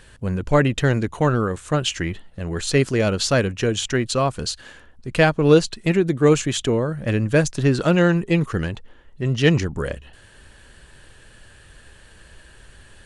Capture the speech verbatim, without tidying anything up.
When the party turned the corner of Front Street and were safely out of sight of Judge Straight's office, the capitalist entered the grocery store and invested his unearned increment in gingerbread.